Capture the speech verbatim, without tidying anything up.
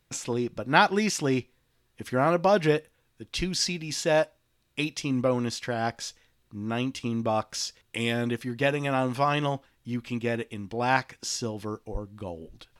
Lastly, but not leastly, if you're on a budget, the two C D set, eighteen bonus tracks, nineteen bucks. And if you're getting it on vinyl, you can get it in black, silver, or gold.